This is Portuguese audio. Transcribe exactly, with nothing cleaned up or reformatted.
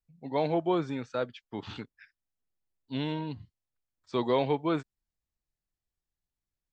igual um robozinho, sabe? Tipo, hum, sou igual um robozinho.